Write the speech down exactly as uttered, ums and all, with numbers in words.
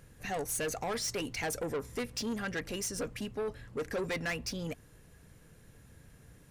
Health says our state has over fifteen hundred cases of people with COVID nineteen.